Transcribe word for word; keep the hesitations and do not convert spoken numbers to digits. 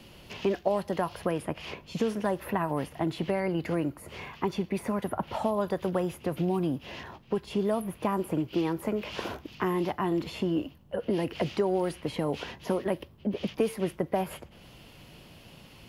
in orthodox ways. Like, she doesn't like flowers and she barely drinks, and she'd be sort of appalled at the waste of money, but she loves dancing, dancing, and and she like adores the show. So like this was the best